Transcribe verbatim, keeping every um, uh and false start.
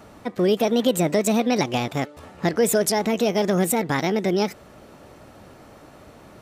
पूरी करने की जद्दोजहद में लग गया था और कोई सोच रहा था कि अगर दो हज़ार बारह में दुनिया